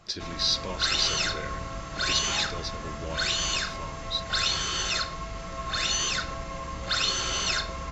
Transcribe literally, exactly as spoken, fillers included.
Relatively sparsely settled area. The district does have a wide number of farms.